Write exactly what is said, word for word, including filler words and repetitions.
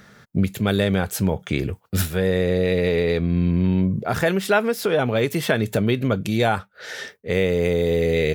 מתמלא מעצמו כאילו. והחל משלב מסוים ראיתי שאני תמיד מגיע אה,